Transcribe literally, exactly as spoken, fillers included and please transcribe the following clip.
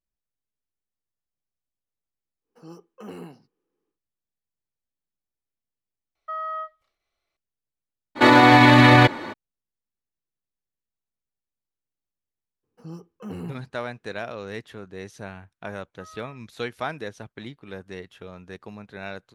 No estaba enterado, de hecho, de esa adaptación. Soy fan de esas películas, de hecho, de cómo entrenar a tu